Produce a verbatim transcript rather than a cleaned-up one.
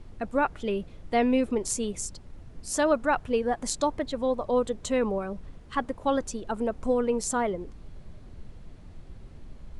Abruptly, their movement ceased, so abruptly that the stoppage of all the ordered turmoil had the quality of an appalling silence.